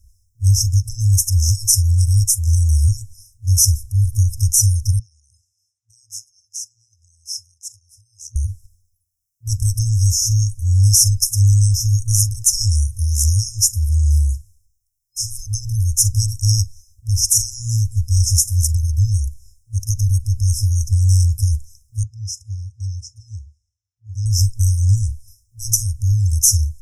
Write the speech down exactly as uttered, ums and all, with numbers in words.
Наши готовности жить и умереть для них, до сих пор как-то центр. И потом еще мы собственные же изобретения познали стороны. Теперь теперь ты пустынное купечество с бородой, от которых попахивает маленькой капусткой и лучкой, даже по мне, где по улице.